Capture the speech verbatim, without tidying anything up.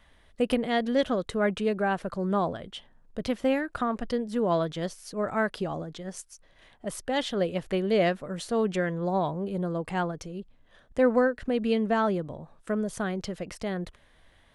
They can add little to our geographical knowledge, but if they are competent zoologists or archaeologists, especially if they live or sojourn long in a locality, their work may be invaluable from the scientific standpoint.